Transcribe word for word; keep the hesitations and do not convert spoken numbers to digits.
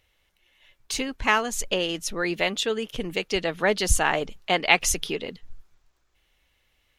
Two palace aides were eventually convicted of regicide and executed.